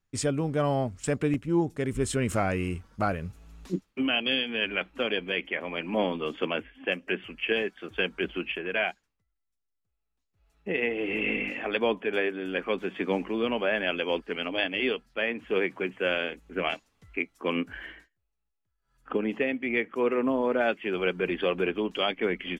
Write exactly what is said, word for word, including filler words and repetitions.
si allungano sempre di più. Che riflessioni fai, Baren? Ma la storia è vecchia come il mondo, insomma, è sempre successo, sempre succederà. E alle volte le, le cose si concludono bene, alle volte meno bene. Io penso che questa, insomma, che con, con i tempi che corrono ora si dovrebbe risolvere tutto, anche perché ci